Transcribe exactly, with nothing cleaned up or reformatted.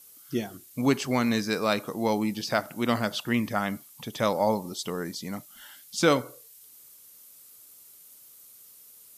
Yeah. Which one is it like, well, we just have to, we don't have screen time to tell all of the stories, you know? So